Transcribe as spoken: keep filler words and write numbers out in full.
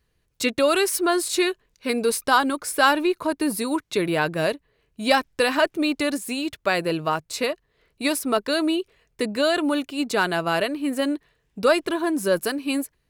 چتورس منٛز چھِ ہندوستانُک ساروِی کھۄتہٕ زیوٗٹھ چڑیا گھر یتھ ترٛےٚ ہتھ میٹر زیٖٹھ پیدل وتھ چھےٚ یۄس مقٲمی تہٕ غٲر مُلکی جاناوارن ہنٛزن دۄیِہ ترٚہن ذٲژن ہنٛز۔